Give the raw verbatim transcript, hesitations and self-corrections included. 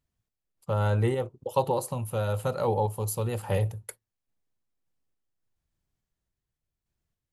فليه بتبقى خطوة أصلا ف- فارقة أو أو فيصلية في حياتك.